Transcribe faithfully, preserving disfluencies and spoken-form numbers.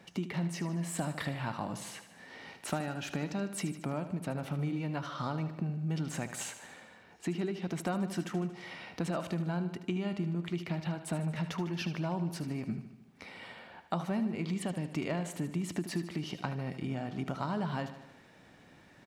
die Canzone Sacre heraus. Zwei Jahre später zieht Byrd mit seiner Familie nach Harlington, Middlesex. Sicherlich hat es damit zu tun, dass er auf dem Land eher die Möglichkeit hat, seinen katholischen Glauben zu leben. Auch wenn Elisabeth die Erste diesbezüglich eine eher liberale Haltung